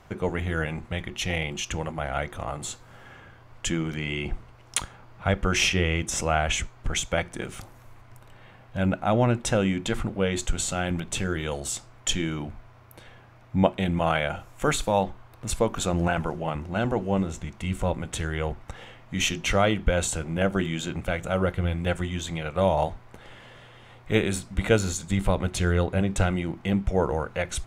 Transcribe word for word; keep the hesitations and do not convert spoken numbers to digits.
click over here and make a change to one of my icons to the Hypershade slash perspective. And I want to tell you different ways to assign materials to in Maya. First of all, let's focus on Lambert one. Lambert one is the default material. You should try your best to never use it. In fact, I recommend never using it at all. It is because it's the default material. Anytime you import or export